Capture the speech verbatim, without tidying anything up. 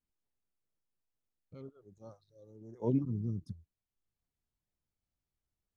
Evet, evet. Daha sonra böyle onlar zaten.